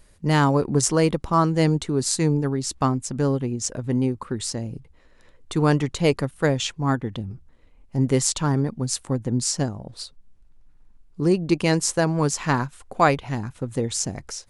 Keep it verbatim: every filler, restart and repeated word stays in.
Now it was laid upon them to assume the responsibilities of a new crusade, to undertake a fresh martyrdom, and this time it was for themselves. Leagued against them was half, quite half, of their sex.